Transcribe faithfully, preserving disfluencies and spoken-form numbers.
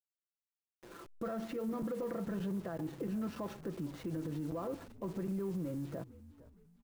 Però si el nombre dels representants és no sols petit sinó desigual, el perill augmenta.